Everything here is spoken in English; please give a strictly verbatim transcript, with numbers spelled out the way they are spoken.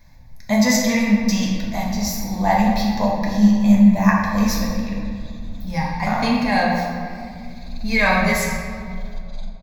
And just getting deep and just letting people be in that place with you. Yeah, I think of, you know, this